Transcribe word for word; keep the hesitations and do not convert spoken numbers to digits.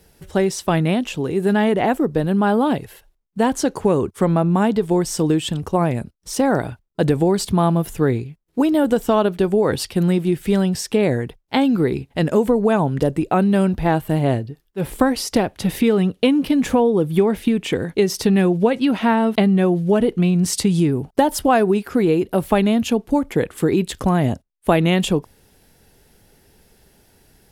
place financially than I had ever been in my life. That's a quote from a My Divorce Solution client, Sarah, a divorced mom of three. We know the thought of divorce can leave you feeling scared, angry, and overwhelmed at the unknown path ahead. The first step to feeling in control of your future is to know what you have and know what it means to you. That's why we create a financial portrait for each client. Financial